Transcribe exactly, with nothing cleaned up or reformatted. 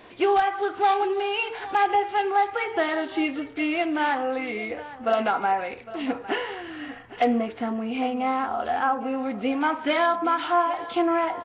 You asked what's wrong with me. My best friend Leslie said that she's just being Miley. But I'm not Miley. And next time we hang out, I will redeem myself. My heart can rest.